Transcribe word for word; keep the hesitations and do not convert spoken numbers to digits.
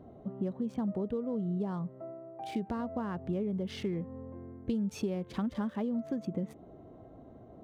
也会像伯多禄一样去八卦别人的事，并且常常还用自己的